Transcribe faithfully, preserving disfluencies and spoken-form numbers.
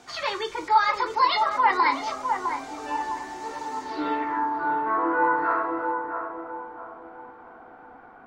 Maybe we could go out to play before lunch.